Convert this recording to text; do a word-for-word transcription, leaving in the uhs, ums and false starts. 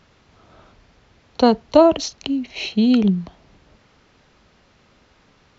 татарский фильм